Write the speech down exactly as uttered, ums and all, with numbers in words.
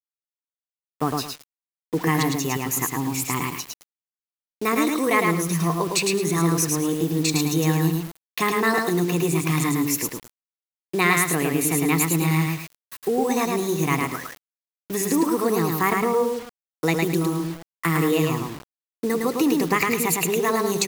Poď, ukážem ti, ako sa o ne starať. Na veľkú radosť ho očím vzal do svojej pivničnej dielne, kam mal inokedy zakázaný vstup. Nástroje viseli na stenách, v úhľadných radoch. Vzduch voňal farbou, lepidlom a liehom. No pod týmito pachmi sa skrývalo niečo